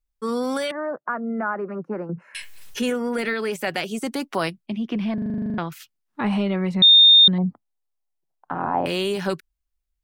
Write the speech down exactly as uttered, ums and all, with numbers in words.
Literally, I'm not even kidding. He literally said that he's a big boy and he can handle himself. I hate everything. I hope